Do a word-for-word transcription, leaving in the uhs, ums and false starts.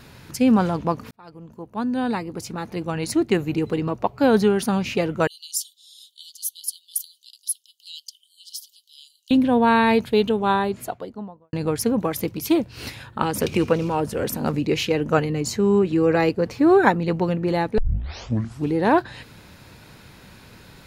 चाहिँ म लगभग फागुनको पन्ध्र लागेपछि मात्रै गर्नेछु। त्यो भिडियो पनि म पक्कै हजुरहरूसँग सेयर गर्नेछु। पिङ्क र वाइट, रेड र वाइट सबैको म गर्ने गर्छु वर्षै पछि। सो त्यो पनि म हजुरहरूसँग भिडियो सेयर गर्ने नै छु। यो रहेको थियो हामीले बोगनभिलिया फुलेर